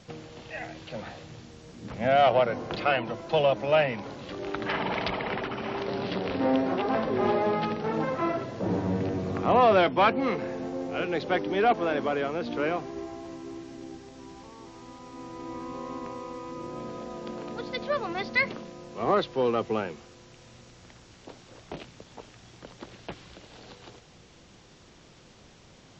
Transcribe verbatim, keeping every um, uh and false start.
Yeah, come on. Yeah, what a time to pull up lane. Hello there, Button. I didn't expect to meet up with anybody on this trail. What's the trouble, mister? My horse pulled up lame.